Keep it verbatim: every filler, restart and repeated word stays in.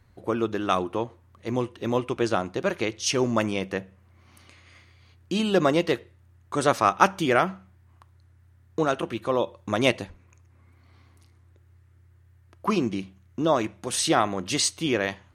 quello dell'auto, è, molt- è molto pesante perché c'è un magnete. Il magnete cosa fa? Attira un altro piccolo magnete. Quindi noi possiamo gestire